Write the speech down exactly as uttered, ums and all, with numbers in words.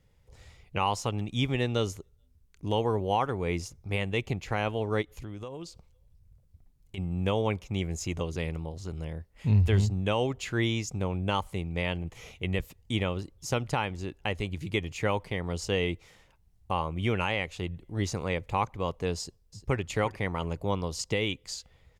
And all of a sudden, even in those lower waterways, man, they can travel right through those, and no one can even see those animals in there. Mm-hmm. There's no trees, no nothing, man. And if, you know, sometimes it, I think if you get a trail camera, say, um, you and I actually recently have talked about this, put a trail camera on like one of those stakes,